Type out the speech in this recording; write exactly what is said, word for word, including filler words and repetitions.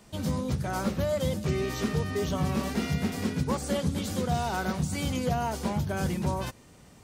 Caverete, tipo feijão. Vocês misturaram Síria com carimbó.